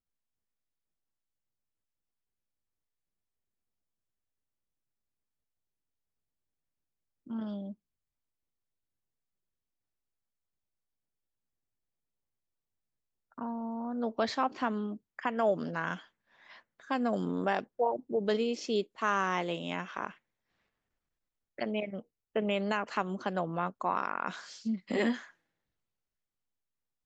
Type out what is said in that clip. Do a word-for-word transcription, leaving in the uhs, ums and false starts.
อืมอ๋อหนูก็ชอบทำขนมนะขนมแบบพวกบลูเบอรี่ชีสพายอะไรเงี้ยค่ะจะเน้นจะเน้นหนักทำขนมมากกว่า